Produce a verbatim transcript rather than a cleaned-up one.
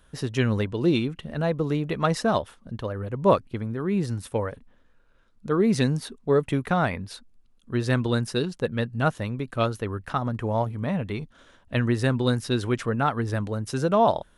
This is generally believed, and I believed it myself until I read a book giving the reasons for it. The reasons were of two kinds: resemblances that meant nothing because they were common to all humanity, and resemblances which were not resemblances at all,